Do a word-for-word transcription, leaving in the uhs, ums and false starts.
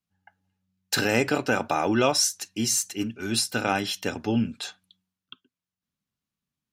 Träger der Baulast ist in Österreich der Bund.